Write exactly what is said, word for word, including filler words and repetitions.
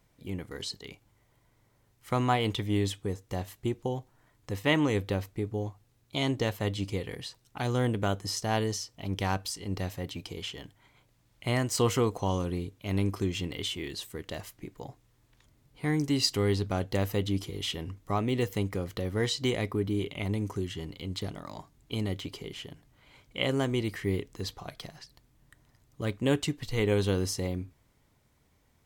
university. From my interviews with deaf people, the family of deaf people, and deaf educators, I learned about the status and gaps in deaf education, and social equality and inclusion issues for deaf people. Hearing these stories about deaf education brought me to think of diversity, equity, and inclusion in general in education, and led me to create this podcast. Like no two potatoes are the same,